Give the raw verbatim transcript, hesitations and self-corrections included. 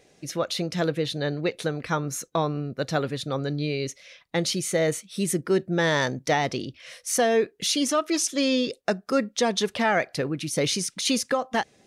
he's watching television and Whitlam comes on the television on the news and she says, he's a good man, Daddy. So she's obviously a good judge of character, would you say? She's she's got that